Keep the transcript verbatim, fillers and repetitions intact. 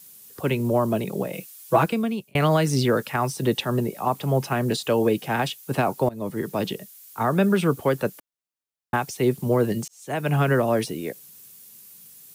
putting more money away. Rocket Money analyzes your accounts to determine the optimal time to stow away cash without going over your budget. Our members report that the app saved more than seven hundred dollars a year.